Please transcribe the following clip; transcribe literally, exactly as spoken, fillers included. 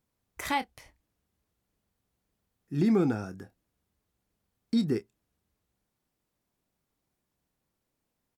Crêpes. Limonade. Idée.